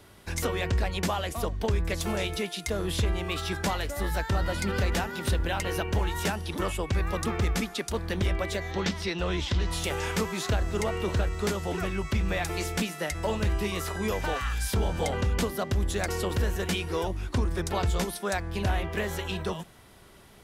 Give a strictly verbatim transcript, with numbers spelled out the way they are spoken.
Są jak kanibale, chcą połykać moje dzieci, to już się nie mieści w pale. Chcą zakładać mi kajdanki, przebrane za policjantki. Proszą by po dupie bicie, potem jebać jak policję. No i ślicznie, lubisz hardcore, łap to hardkorową. My lubimy jak jest pizdę, one gdy jest chujową. Słowo, to zabójcze jak Souls Desert Eagle. Kurwy płaczą, swojaki na imprezę idą.